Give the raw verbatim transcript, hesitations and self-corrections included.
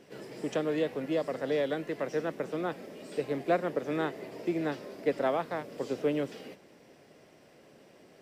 luchando día con día para salir adelante, para ser una persona ejemplar, una persona digna que trabaja por sus sueños.